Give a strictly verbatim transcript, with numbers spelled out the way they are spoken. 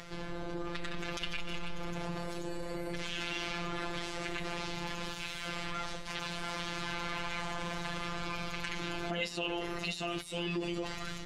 Ma io solo, che sono, sono l'unico